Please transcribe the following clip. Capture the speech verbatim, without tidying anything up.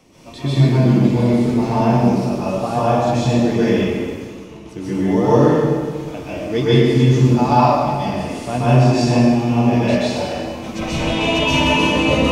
two hundred twenty-five with about five percent grade. The reward, a great view from the top and five percent on the backside.